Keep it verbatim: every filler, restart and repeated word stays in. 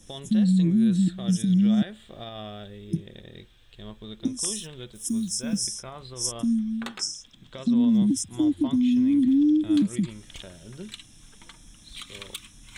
Upon testing this hard disk drive, I uh, came up with a conclusion that it was dead because of a because of a mal malfunctioning uh, reading head. So